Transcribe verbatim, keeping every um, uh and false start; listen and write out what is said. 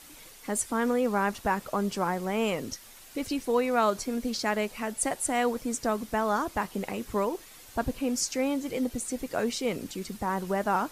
has finally arrived back on dry land. fifty-four-year-old Timothy Shattuck had set sail with his dog Bella back in April, but became stranded in the Pacific Ocean due to bad weather